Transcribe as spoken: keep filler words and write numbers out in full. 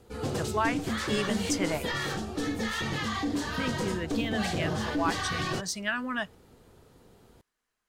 of life, even today. Thank you again and again for watching and listening. And I want to